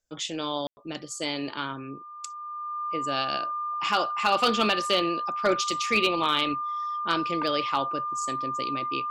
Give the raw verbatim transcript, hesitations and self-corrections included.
functional medicine um, is a how how a functional medicine approach to treating Lyme um, can really help with the symptoms that you might be